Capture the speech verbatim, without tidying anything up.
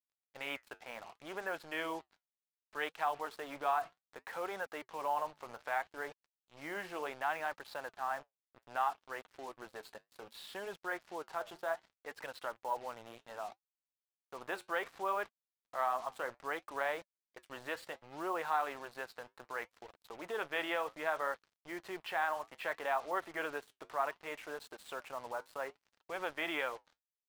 and aids the paint off. Even those new brake calipers that you got, the coating that they put on them from the factory, usually ninety-nine percent of the time, not brake fluid resistant. So as soon as brake fluid touches that, it's going to start bubbling and eating it up. So with this brake fluid, or uh, I'm sorry, brake gray, it's resistant, really highly resistant to brake fluid. So we did a video. If you have our YouTube channel, if you check it out, or if you go to this, the product page for this, just search it on the website, we have a video